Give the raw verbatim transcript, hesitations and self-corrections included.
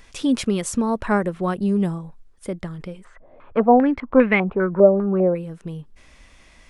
"Teach me a small part of what you know," said Dantes, "if only to prevent your growing weary of me."